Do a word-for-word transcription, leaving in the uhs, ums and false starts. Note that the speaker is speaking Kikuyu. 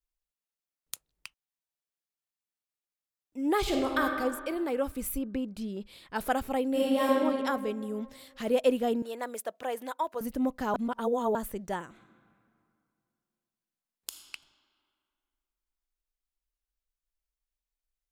National Archives iri Nairobi C B D barabara-inĩ ya Moi Avenue haria irigainie na Mister Price na opposite mukawa wa Waseda.